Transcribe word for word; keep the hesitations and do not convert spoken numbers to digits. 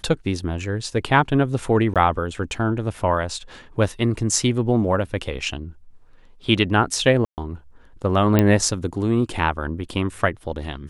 took these measures, the captain of the forty robbers returned to the forest with inconceivable mortification. He did not stay long. The loneliness of the gloomy cavern became frightful to him.